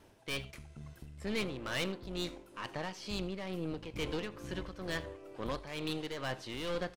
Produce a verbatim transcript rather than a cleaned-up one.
で、常に前向きに新しい未来に向けて努力することがこのタイミングでは重要だと